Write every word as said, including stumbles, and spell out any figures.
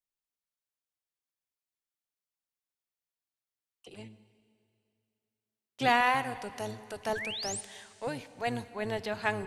Claro, total, total, total. Uy, bueno, bueno, Johan,